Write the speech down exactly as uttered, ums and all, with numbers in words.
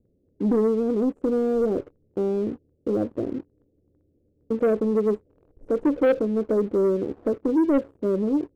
being an eighteen-year-old and love them. And so I think it was such a cool thing that they're doing, especially their filming